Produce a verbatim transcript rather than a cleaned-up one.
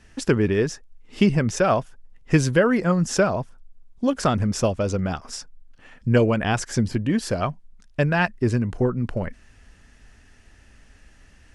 Most of it is, he himself, his very own self, looks on himself as a mouse. No one asks him to do so, and that is an important point.